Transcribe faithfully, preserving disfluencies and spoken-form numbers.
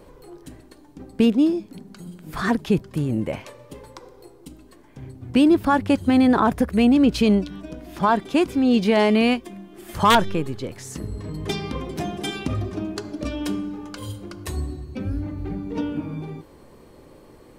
Beni fark ettiğinde. Beni fark etmenin artık benim için fark etmeyeceğini fark edeceksin.